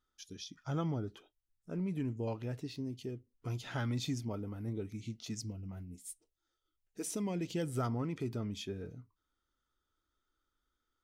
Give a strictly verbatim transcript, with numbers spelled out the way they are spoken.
داشتی الان مال تو. ولی میدونی واقعیتش اینه که با اینکه همه چیز مال من، انگار که هیچ چیز مال من نیست. حس مالکیت زمانی پیدا میشه